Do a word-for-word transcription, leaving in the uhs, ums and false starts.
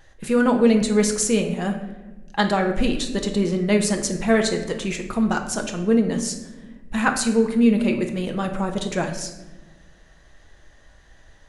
If you are not willing to risk seeing her, and I repeat that it is in no sense imperative that you should combat such unwillingness, perhaps you will communicate with me at my private address.